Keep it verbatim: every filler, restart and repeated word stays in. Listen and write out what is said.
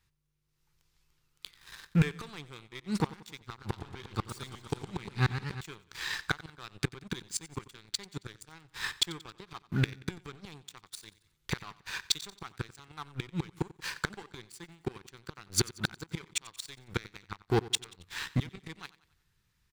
Để không ảnh hưởng đến quá trình học của học viên học sinh khối mười hai các trường, các đoàn tư vấn tuyển sinh của trường tranh thủ thời gian trưa và tiết học để tư vấn nhanh cho học sinh. Theo đó, chỉ trong khoảng thời gian năm đến mười phút, cán bộ tuyển sinh của trường cao đẳng dược đã giới thiệu cho học sinh về ngành học của trường, những thế mạnh,